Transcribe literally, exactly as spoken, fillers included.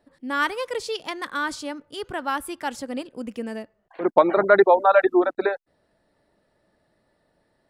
നാരങ്ങ കൃഷി എന്ന ആശയം ഈ പ്രവാസി കർഷകനിൽ ഉദിക്കുന്നത്. ഒരു പന്ത്രണ്ട് അടി പതിനാല് അടി ദൂരത്തില്